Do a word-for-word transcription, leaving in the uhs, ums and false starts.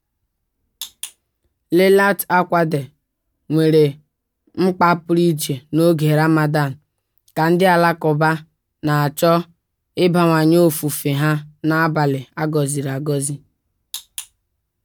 Lailat al-Qadr nwere mkpa pụrụ iche n'oge Ramadan ka ndị Alakụba na-achọ ịbawanye ofufe ha n'abalị a gọziri agọzi.